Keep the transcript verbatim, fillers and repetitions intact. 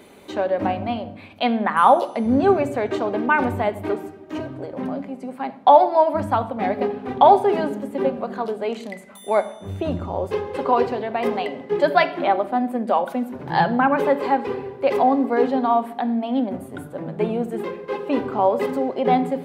each other by name. And now, a new research showed that marmosets, those cute little monkeys you find all over South America, also use specific vocalizations or fecal to call each other by name. Just like elephants and dolphins, uh, marmosets have their own version of a naming system. They use these fecals to identify